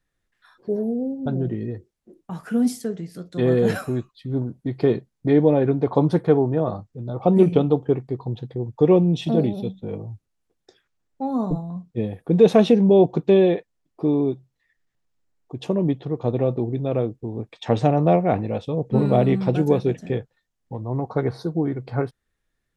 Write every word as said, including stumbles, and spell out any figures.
오, 환율이. 아, 그런 시절도 있었죠. 맞아요. 예, 그 지금 이렇게 네이버나 이런 데 검색해 보면 옛날 환율 네. 변동표 이렇게 검색해 보면 그런 시절이 어, 있었어요. 와, 예. 근데 사실 뭐 그때 그 그 천 원 밑으로 가더라도 우리나라 그 이렇게 잘 사는 나라가 아니라서 돈을 많이 음, 가지고 맞아요, 와서 맞아요. 이렇게 뭐 넉넉하게 쓰고 이렇게 할